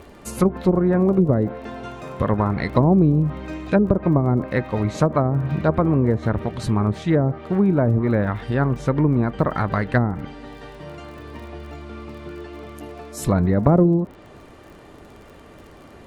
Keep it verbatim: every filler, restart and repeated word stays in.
struktur yang lebih baik, perubahan ekonomi, dan perkembangan ekowisata dapat menggeser fokus manusia ke wilayah-wilayah yang sebelumnya terabaikan. Selandia Baru